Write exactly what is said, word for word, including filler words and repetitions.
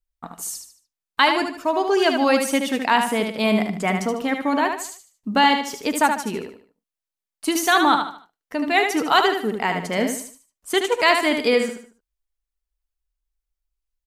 I would probably avoid citric acid in dental care products, but it's up to you. To sum up, compared to other food additives, citric acid is